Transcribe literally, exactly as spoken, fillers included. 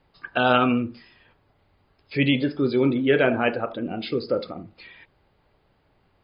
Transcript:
ähm, für die Diskussion, die ihr dann halt habt im Anschluss daran.